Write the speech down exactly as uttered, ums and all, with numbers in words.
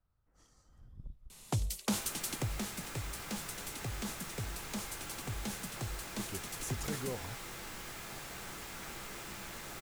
Ok, c'est très gore. Hein.